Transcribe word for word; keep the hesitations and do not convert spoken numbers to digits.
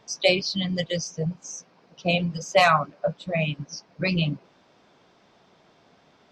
station in the distance came the sound of trains ringing.